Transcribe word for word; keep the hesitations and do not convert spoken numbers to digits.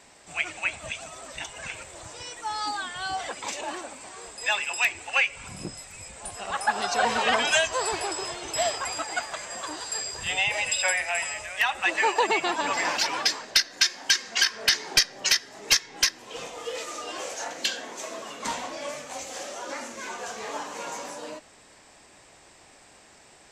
Wait, wait, wait. Nelly, away, away. Do you need me to show you how you do it? Yep, I do. I need to show you how to do it.